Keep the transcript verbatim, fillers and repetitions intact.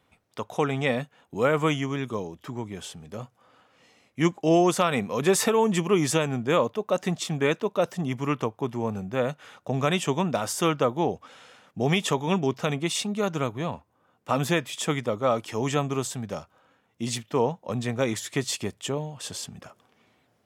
The Calling의 Wherever You Will Go 두 곡이었습니다. 육오오사 님, 어제 새로운 집으로 이사했는데요. 똑같은 침대에 똑같은 이불을 덮고 누웠는데 공간이 조금 낯설다고 몸이 적응을 못하는 게 신기하더라고요. 밤새 뒤척이다가 겨우 잠들었습니다. 이 집도 언젠가 익숙해지겠죠? 하셨습니다.